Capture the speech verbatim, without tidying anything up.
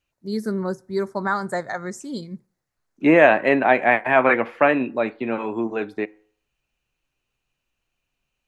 These are the most beautiful mountains I've ever seen. Yeah, and I, I have like a friend like, you know, who lives there.